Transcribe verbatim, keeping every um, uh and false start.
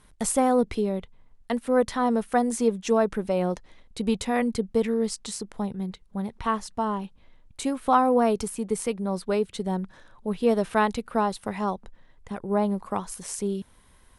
A sail appeared, and for a time a frenzy of joy prevailed, to be turned to bitterest disappointment when it passed by, too far away to see the signals waved to them or hear the frantic cries for help that rang across the sea.